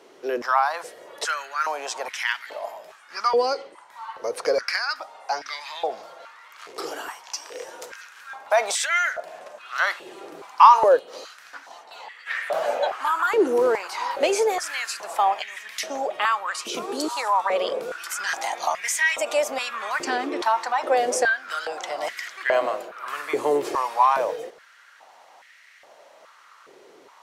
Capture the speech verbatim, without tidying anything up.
to drive, so why don't we just get a cab and go home? You know what? Let's get a cab and go home. Good idea. Thank you, sir. All right, onward. Mom, I'm worried. Mason hasn't answered the phone in over two hours. He should be here already. It's not that long. Besides, it gives me more time to talk to my grandson, the lieutenant. Grandma, I'm gonna be home for a while.